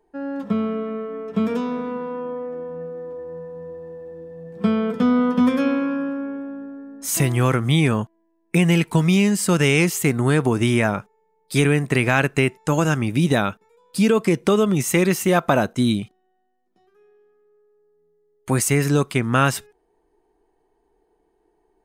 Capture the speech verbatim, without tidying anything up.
Señor mío, en el comienzo de este nuevo día, quiero entregarte toda mi vida. Quiero que todo mi ser sea para ti, pues es lo que más